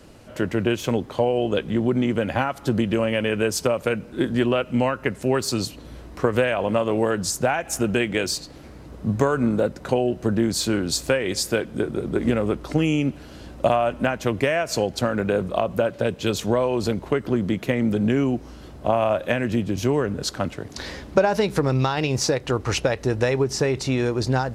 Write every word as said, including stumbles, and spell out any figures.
Traditional coal, that you wouldn't even have to be doing any of this stuff. You let market forces prevail. In other words, that's the biggest burden that coal producers face. That the, the, you know the clean uh, natural gas alternative uh, that that just rose and quickly became the new Uh, energy du jour in this country. But I think from a mining sector perspective, they would say to you it was not